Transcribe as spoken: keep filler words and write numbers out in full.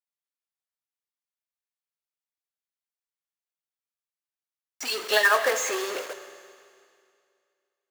Sí, claro que sí.